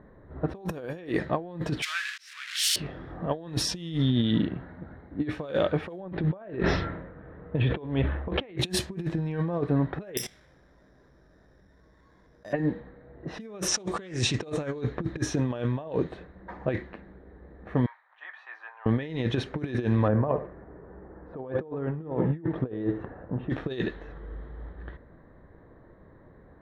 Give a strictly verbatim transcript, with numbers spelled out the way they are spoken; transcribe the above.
I told her, hey, I want to try this. Like, I want to see if I uh, if I want to buy this. And she told me, okay, just put it in your mouth and play. And she was so crazy. She thought I would put this in my mouth, like from gypsies in Romania, just put it in my mouth. So I told her, no, you play it, and she played it.